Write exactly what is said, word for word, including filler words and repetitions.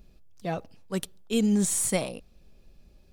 Yep. Like insane.